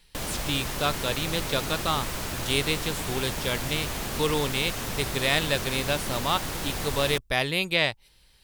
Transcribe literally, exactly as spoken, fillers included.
सटीकता करी में चकत आं, जेह्दे च सूरज चढ़ने, घरोने ते ग्रैह्‌ण लग्गने दा समां इक ब'रे पैह्‌लें गै